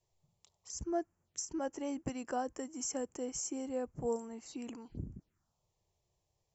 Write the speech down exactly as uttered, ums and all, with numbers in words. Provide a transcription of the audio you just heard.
смотреть бригада десятая серия полный фильм